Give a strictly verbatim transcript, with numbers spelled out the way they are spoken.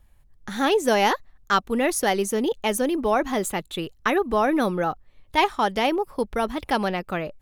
হাই জয়া, আপোনাৰ ছোৱালীজনী এজনী বৰ ভাল ছাত্ৰী আৰু বৰ নম্ৰ। তাই সদায় মোক সুপ্ৰভাত কামনা কৰে।